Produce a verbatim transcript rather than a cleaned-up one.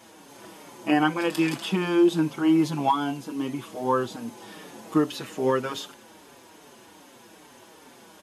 And I'm going to do twos and threes and ones and maybe fours and groups of four. Those